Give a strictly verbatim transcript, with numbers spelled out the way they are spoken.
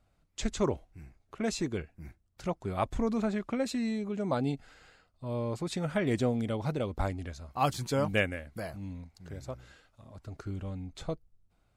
최초로 음. 클래식을 음. 틀었고요. 앞으로도 사실 클래식을 좀 많이 어, 소싱을 할 예정이라고 하더라고요. 바이닐에서. 아 진짜요? 네네. 네. 음, 그래서 음. 어떤 그런 첫